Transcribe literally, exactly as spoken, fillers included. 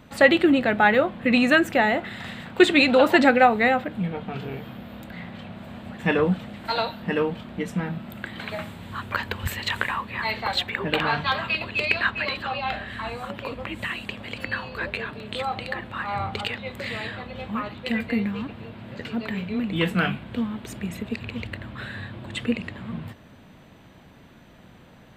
Study क्यों नहीं कर पा रहे हो, रीजंस क्या है, कुछ भी, दोस्त से झगड़ा हो गया या फिर। Hello hello hello yes ma'am, आपका दोस्त से झगड़ा हो गया, कुछ भी हो गया, आपको लिखना पड़ेगा, आपको अपनी डायरी में लिखना होगा कि आप क्यों नहीं कर पा रहे हो, ठीक है। और क्या करना, आप डायरी में लिखना yes, तो आप स्पेसिफिकली लिखना, कुछ भी लिखना।